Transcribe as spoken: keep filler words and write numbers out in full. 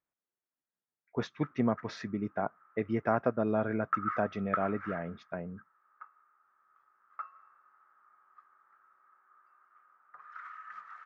Quest'ultima possibilità è vietata dalla relatività generale di Einstein.